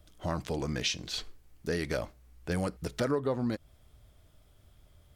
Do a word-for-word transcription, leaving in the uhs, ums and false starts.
harmful emissions. There you go. They want the federal government